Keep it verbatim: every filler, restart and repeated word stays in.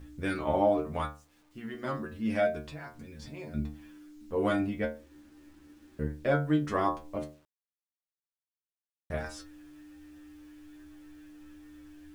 Then all at once, he remembered he had the tap in his hand, but when he got every drop of task,